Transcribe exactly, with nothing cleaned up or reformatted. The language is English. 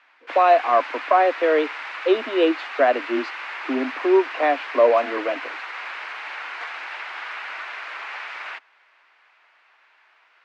Apply our proprietary eighty-eight strategies to improve cash flow on your rentals.